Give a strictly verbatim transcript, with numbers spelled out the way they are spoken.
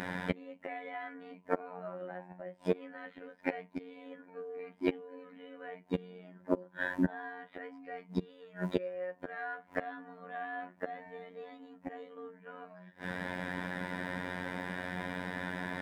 Дикая Микола, спаси нашу скотинку, всю животинку, нашей скотинке. Травка, муравка, зелененькой лужок.